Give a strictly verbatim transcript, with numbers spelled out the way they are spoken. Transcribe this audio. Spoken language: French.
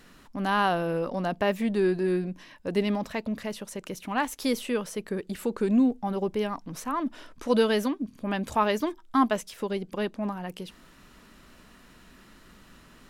On n'a euh, on n'a pas vu de, de, d'éléments très concrets sur cette question-là. Ce qui est sûr, c'est qu'il faut que nous, en Européens, on s'arme pour deux raisons, pour même trois raisons. Un, parce qu'il faut ré- répondre à la question.